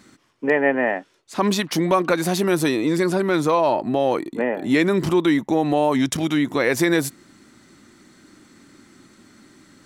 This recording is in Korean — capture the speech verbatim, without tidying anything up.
네네네. 삼십 중반까지 사시면서 인생 살면서 뭐 네. 예능 프로도 있고 뭐 유튜브도 있고 에스엔에스